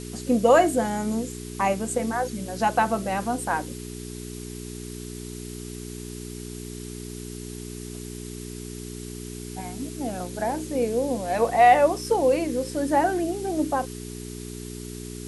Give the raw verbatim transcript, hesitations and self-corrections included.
Acho que em dois anos, aí você imagina, já estava bem avançado. É, é o Brasil, é, o- é o SUS, o SUS é lindo no papel.